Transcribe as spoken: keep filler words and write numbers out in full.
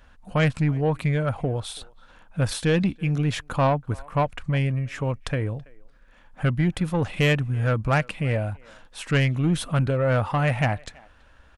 quietly walking a horse, a sturdy English cob with cropped mane and short tail, her beautiful head with her black hair straying loose under her high hat,